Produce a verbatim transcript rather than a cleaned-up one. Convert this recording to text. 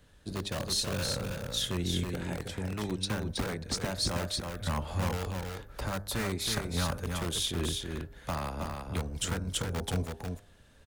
的角色是一个海军陆战队的 staff sergeant， 然后他最想要的就是把咏春中国功夫